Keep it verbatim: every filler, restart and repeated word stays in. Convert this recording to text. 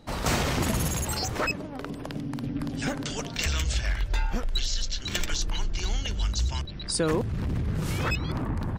Port Delanfer. Resistant members aren't the only ones found. So?